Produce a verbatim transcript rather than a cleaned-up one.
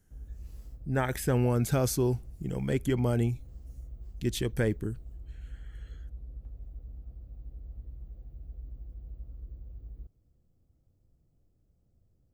knock someone's hustle, you know, make your money, get your paper.